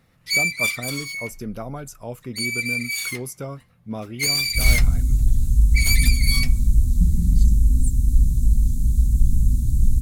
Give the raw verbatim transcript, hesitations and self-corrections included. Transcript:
Stammt wahrscheinlich aus dem damals aufgegebenen Kloster Maria Dalheim.